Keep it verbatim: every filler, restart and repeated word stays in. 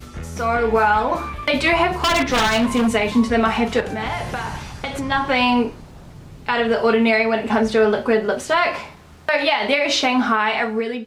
so well. They do have quite a drying sensation to them, I have to admit, but it's nothing out of the ordinary when it comes to a liquid lipstick. So yeah, there is Shanghai, a really